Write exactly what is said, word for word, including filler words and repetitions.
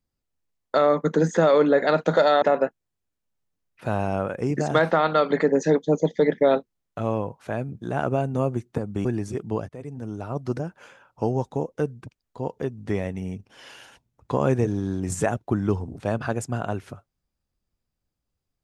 اه كنت لسه هقول لك انا افتكر آه، بتاع ده. فايه بقى؟ سمعت عنه قبل كده، شكل مسلسل فاجر فعلا. اه فاهم. لا بقى ان هو بيت- بيقول لذئب واتاري ان اللي عضه ده هو قائد قائد يعني قائد الذئاب كلهم، فاهم؟ حاجه اسمها الفا.